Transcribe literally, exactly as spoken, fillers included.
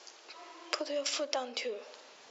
Put your foot down too.